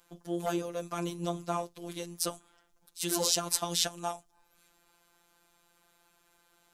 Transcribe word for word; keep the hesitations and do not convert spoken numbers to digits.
不会有人把你弄到多严重，就是小吵小闹。